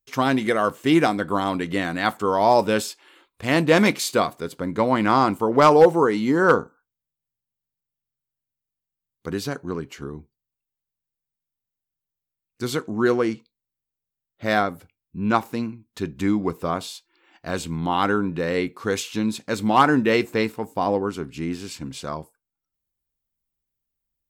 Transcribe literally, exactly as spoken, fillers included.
trying to get our feet on the ground again after all this pandemic stuff that's been going on for well over a year. But is that really true? Does it really have nothing to do with us as modern-day Christians, as modern-day faithful followers of Jesus himself?